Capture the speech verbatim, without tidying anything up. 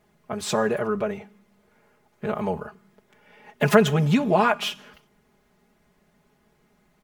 I'm sorry to everybody. You know, I'm over. And friends, when you watch